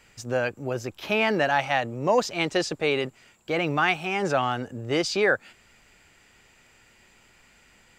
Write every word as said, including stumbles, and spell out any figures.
The, was the can that I had most anticipated getting my hands on this year.